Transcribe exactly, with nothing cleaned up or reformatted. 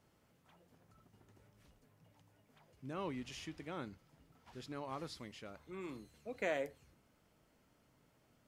No, you just shoot the gun. There's no auto swing shot. Hmm, okay.